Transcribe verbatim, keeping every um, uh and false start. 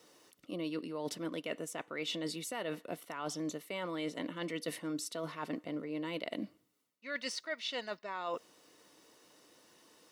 you know, you, you ultimately get the separation, as you said, of, of thousands of families and hundreds of whom still haven't been reunited. Your description about